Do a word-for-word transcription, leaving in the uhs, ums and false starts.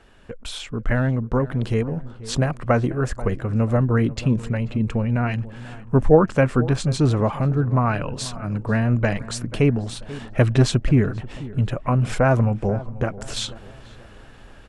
repairing a broken cable snapped by the earthquake of November eighteenth, nineteen twenty-nine, report that for distances of a hundred miles on the Grand Banks, the cables have disappeared into unfathomable depths.